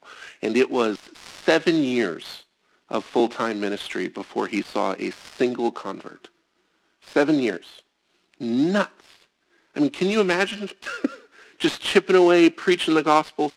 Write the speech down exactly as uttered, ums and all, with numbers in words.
And it was seven years of full-time ministry before he saw a single convert. Seven years. Nuts. I mean, can you imagine just chipping away, preaching the gospel